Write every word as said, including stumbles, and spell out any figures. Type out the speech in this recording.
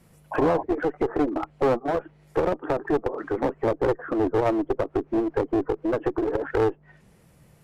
Χρειάζεται ίσως και χρήμα. Όμως, τώρα που θα έρθει ο πολιτισμός και θα τρέξουν οι δρόμοι και τα αυτοκίνητα και οι φωτεινές επιδράσεις